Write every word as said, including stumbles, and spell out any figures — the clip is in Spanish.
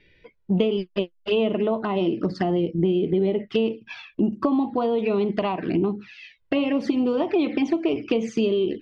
de leerlo a él, o sea, de, de, de ver qué, cómo puedo yo entrarle, ¿no? Pero sin duda que yo pienso que, que si el,